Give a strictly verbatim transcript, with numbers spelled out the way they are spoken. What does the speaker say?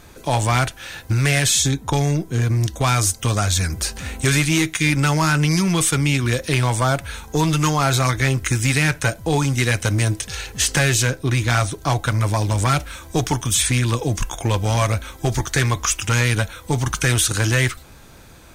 ao V A R mexe com hum, quase toda a gente. Eu diria que não há nenhuma família em Ovar onde não haja alguém que direta ou indiretamente esteja ligado ao Carnaval de Ovar, ou porque desfila, ou porque colabora, ou porque tem uma costureira, ou porque tem um serralheiro.